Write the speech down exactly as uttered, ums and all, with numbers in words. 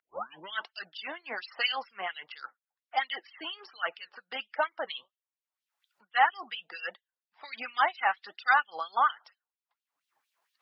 want a junior sales manager, and it seems like it's a big company. That'll be good, for you might have to travel a lot.